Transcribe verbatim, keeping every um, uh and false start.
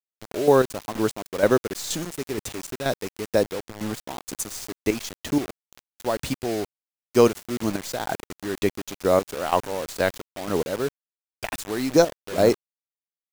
or it's a hunger response, whatever, but as soon as they get a taste of that, they get that dopamine response. It's a sedation tool. That's why people go to food when they're sad. If you're addicted to drugs or alcohol or sex or porn or whatever, that's where you go, right?